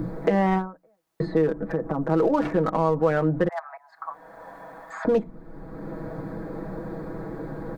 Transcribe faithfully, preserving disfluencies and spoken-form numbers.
eh, för ett antal år sedan av våran brännvinskonst smitt